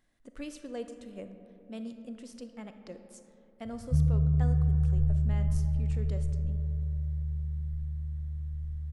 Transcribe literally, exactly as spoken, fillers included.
The priest related to him many interesting anecdotes and also spoke eloquently of man's future destiny.